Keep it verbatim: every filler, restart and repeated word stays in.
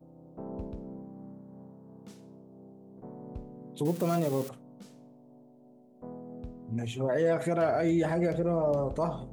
سقوط تمانية برضه. ماشي، هو اي اخرها، اي حاجه اخرها طه.